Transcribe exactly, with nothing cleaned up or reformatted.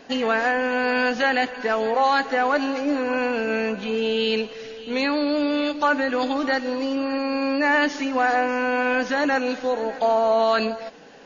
وأنزل التوراة والإنجيل من قبل هدى للناس وأنزل الفرقان